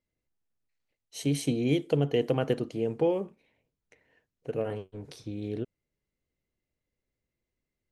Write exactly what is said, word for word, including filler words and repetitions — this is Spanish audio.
Sí, sí, tómate, tómate tu tiempo. Tranquilo.